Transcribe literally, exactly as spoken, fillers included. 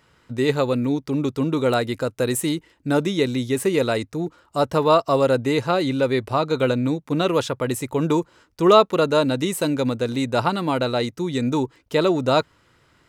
ದೇಹವನ್ನು ತುಂಡು ತುಂಡುಗಳಾಗಿ ಕತ್ತರಿಸಿ ನದಿಯಲ್ಲಿ ಎಸೆಯಲಾಯಿತು ಅಥವಾ ಅವರ ದೇಹ ಇಲ್ಲವೇ ಭಾಗಗಳನ್ನು ಪುನರ್ವಶಪಡಿಸಿಕೊಂಡು ತುಳಾಪುರದ ನದೀಸಂಗಮದಲ್ಲಿ ದಹನ ಮಾಡಲಾಯಿತು ಎಂದು ಕೆಲವು ದಾಖಲೆಗಳು ತಿಳಿಸುತ್ತವೆ.